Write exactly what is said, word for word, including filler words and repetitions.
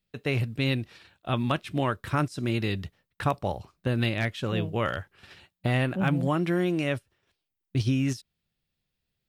that they had been a much more consummated couple than they actually mm-hmm. were. And mm-hmm. I'm wondering if he's